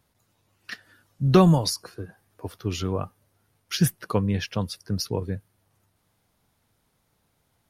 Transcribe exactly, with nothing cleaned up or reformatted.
Do Moskwy — powtórzyła, wszystko mieszcząc w tym słowie.